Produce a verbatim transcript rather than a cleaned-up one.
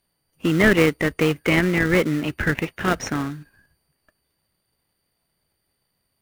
He noted that they've damn near written a perfect pop song.